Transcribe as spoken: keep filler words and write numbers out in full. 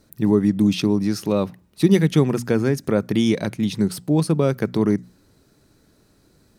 его ведущий Владислав. Сегодня я хочу вам рассказать про три отличных способа, которые